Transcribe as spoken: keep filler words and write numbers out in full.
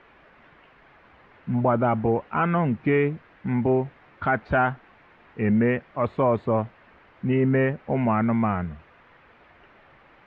Mgbada bụ anụ nke mbụ kacha eme ọsọ ọsọ n'ime ụmụ anụmanụ.